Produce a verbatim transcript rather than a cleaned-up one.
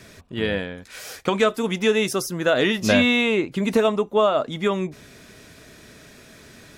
예. 경기 앞두고 미디어데이 있었습니다. 엘지 네. 김기태 감독과 이병